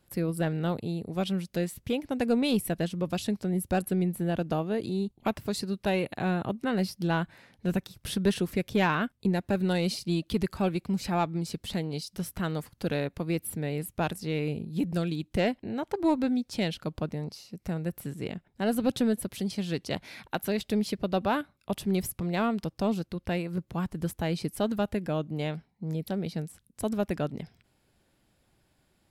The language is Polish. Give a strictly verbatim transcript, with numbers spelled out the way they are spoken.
pracują ze mną i uważam, że to jest piękno tego miejsca też, bo Waszyngton jest bardzo międzynarodowy i łatwo się tutaj e, odnaleźć dla, dla takich przybyszów jak ja i na pewno jeśli kiedykolwiek musiałabym się przenieść do Stanów, który powiedzmy jest bardziej jednolity, no to byłoby mi ciężko podjąć tę decyzję. Ale zobaczymy, co przyniesie życie. A co jeszcze mi się podoba? O czym nie wspomniałam, to to, że tutaj wypłaty dostaje się co dwa tygodnie, nie co miesiąc, co dwa tygodnie.